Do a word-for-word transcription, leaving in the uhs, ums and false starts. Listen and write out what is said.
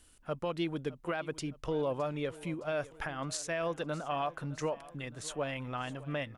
Her body, with the gravity pull of only a few earth pounds, sailed in an arc and dropped near the swaying line of men.